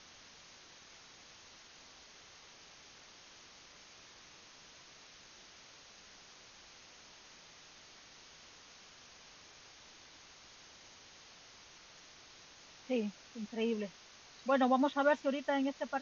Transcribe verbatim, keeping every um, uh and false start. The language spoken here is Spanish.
Sí, increíble. Bueno, vamos a ver si ahorita en este partido